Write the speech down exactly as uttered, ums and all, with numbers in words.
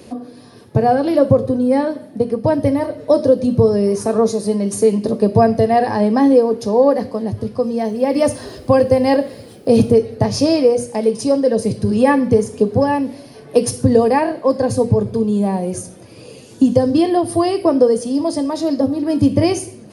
para darle la oportunidad de que puedan tener otro tipo de desarrollos en el centro, que puedan tener, además de ocho horas con las tres comidas diarias, poder tener este, talleres a elección de los estudiantes, que puedan explorar otras oportunidades. Y también lo fue cuando decidimos en mayo del dos mil veintitrés